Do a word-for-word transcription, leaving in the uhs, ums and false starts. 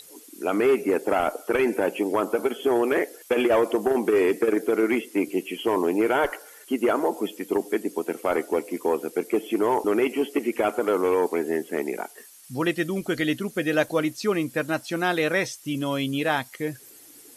la media tra trenta e cinquanta persone. Per le autobombe e per i terroristi che ci sono in Iraq, chiediamo a queste truppe di poter fare qualche cosa, perché sennò non è giustificata la loro presenza in Iraq. Volete dunque che le truppe della coalizione internazionale restino in Iraq?